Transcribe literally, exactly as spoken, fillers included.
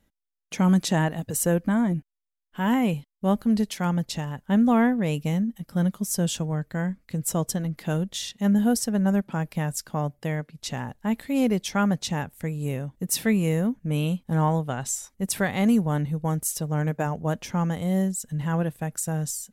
Trauma Chat Episode nine. Hi, welcome to Trauma Chat. I'm Laura Reagan, a clinical social worker, consultant, and coach, and the host of another podcast called Therapy Chat. I created Trauma Chat for you. It's for you, me, and all of us. It's for anyone who wants to learn about what trauma is and how it affects us,